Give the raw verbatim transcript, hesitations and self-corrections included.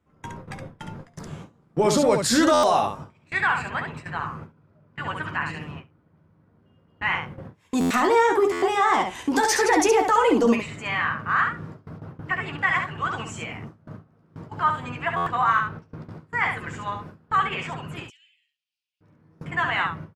我说我知道啊。知道什么？你知道？对我这么大声音？哎，你谈恋爱归谈恋爱，你到车站接下刀理你都没时间啊啊！他给你们带来很多东西，我告诉你，你别回头啊！再这么说，刀理也是我们自己经历的，听到没有？